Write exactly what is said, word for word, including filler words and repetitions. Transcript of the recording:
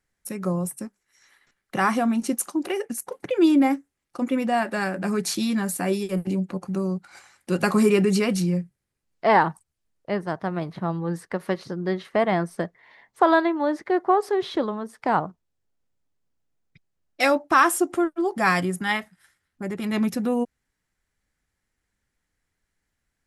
você gosta, pra realmente descompre- descomprimir, né? Comprimir da, da, da rotina, sair ali um pouco do, do- da correria do dia a dia. É, exatamente. Uma música faz toda a diferença. Falando em música, qual o seu estilo musical? Eu passo por lugares, né? Vai depender muito do